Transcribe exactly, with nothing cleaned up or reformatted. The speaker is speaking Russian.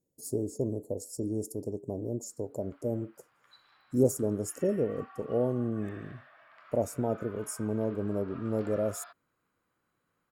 все еще, мне кажется, есть вот этот момент, что контент, если он выстреливает, то он просматривается много-много много раз